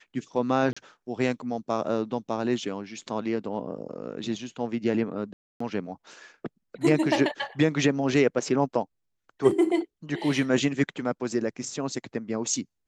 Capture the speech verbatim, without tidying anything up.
du fromage ou rien que m'en par- euh, d'en parler, j'ai en- juste envie, d'en- euh, j'ai juste envie d'y aller euh, de manger, moi. Bien que je, bien que j'ai mangé il n'y a pas si longtemps. Toi, du coup, j'imagine, vu que tu m'as posé la question, c'est que tu aimes bien aussi.